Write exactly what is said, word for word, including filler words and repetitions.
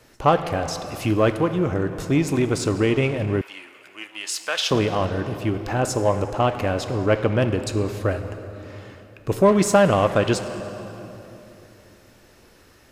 podcast. If you liked what you heard, please leave us a rating and review. We'd be especially honored if you would pass along the podcast or recommend it to a friend. Before we sign off, I just